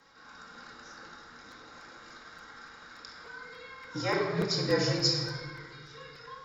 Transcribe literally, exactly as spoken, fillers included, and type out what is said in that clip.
Я люблю тебя жить.